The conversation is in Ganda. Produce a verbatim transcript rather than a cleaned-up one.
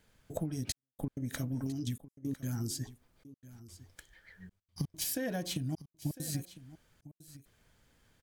okuleeta kulabika bulungi kulabika nze. Mu kiseera kino